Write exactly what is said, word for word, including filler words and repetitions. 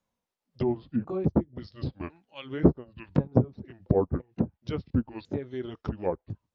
Those egoistic businessmen always consider themselves important just because they were a cravat.